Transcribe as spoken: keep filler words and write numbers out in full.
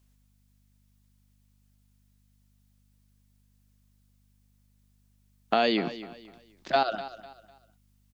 ايوه فعلا.